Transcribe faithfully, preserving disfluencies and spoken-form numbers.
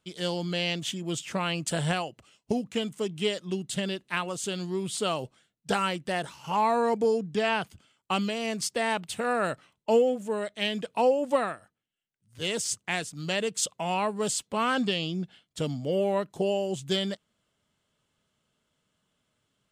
ill man she was trying to help. Who can forget Lieutenant Allison Russo died that horrible death? A man stabbed her over and over. This as medics are responding to more calls than